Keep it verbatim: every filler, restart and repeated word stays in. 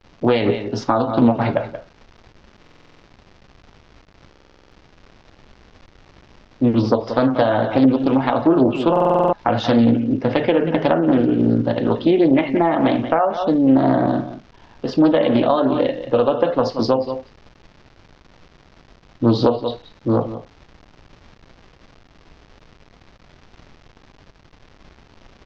والد. اسمع يا دكتور محي بقى. بالظبط. فانت كلم دكتور محي على طول وبسرعه، علشان انت فاكر ان كلام ال- الوكيل ان احنا ما ينفعش ان اسمه ده ان اه الدرجات تخلص. بالظبط بالظبط بالظبط.